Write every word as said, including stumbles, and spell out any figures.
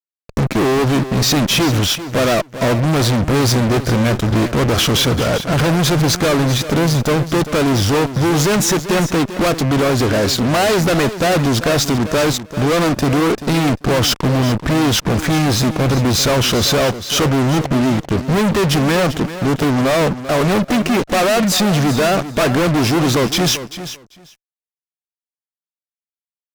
porque houve incentivos para algumas empresas em detrimento de toda a sociedade. A renúncia fiscal em vinte e três, então, totalizou duzentos e setenta e quatro bilhões de reais, mais da metade dos gastos tributários do ano anterior em impostos, como no PIS, CONFINS e contribuição social sobre o lucro líquido. No entendimento do tribunal, a União tem que parar de se endividar pagando juros altíssimos